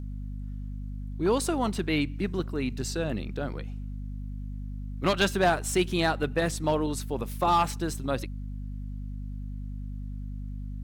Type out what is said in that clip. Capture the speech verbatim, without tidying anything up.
We also want to be biblically discerning, don't we? We're not just about seeking out the best models for the fastest, the most